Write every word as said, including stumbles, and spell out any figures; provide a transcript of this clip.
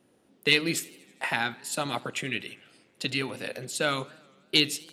they at least have some opportunity to deal with it. And so it's